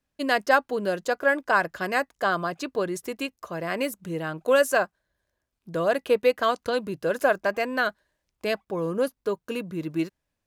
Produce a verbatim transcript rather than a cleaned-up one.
चीनाच्या पुनर्चक्रण कारखान्यांत कामाची परिस्थिती खऱ्यांनीच भिरांकूळ आसा. दर खेपेक हांव थंय भितर सरतां तेन्ना तें पळोवनूच तकली भिरभिरता.